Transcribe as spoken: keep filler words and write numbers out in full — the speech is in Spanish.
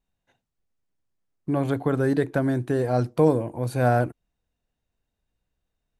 nos recuerda directamente al todo. O sea,